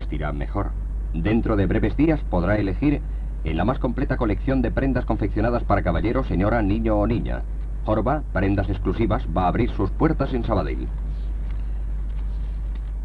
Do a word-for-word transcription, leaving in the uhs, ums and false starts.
vestirá mejor. Dentro de breves días podrá elegir en la más completa colección de prendas confeccionadas para caballero, señora, niño o niña. Jorba, prendas exclusivas, va a abrir sus puertas en Sabadell.